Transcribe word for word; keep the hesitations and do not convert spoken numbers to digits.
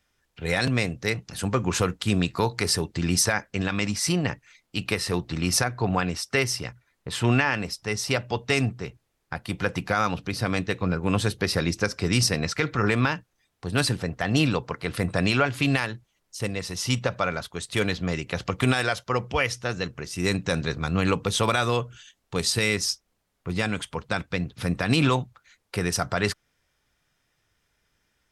Realmente es un precursor químico que se utiliza en la medicina y que se utiliza como anestesia. Es una anestesia potente. Aquí platicábamos precisamente con algunos especialistas que dicen, es que el problema pues no es el fentanilo, porque el fentanilo al final se necesita para las cuestiones médicas, porque una de las propuestas del presidente Andrés Manuel López Obrador pues es pues ya no exportar fentanilo, que desaparezca